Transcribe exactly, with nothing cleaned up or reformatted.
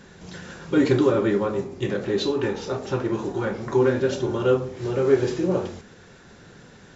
Well, you can do whatever you want in, in that place. So there's some, some people who go and go there just to murder, murder, rape, and steal.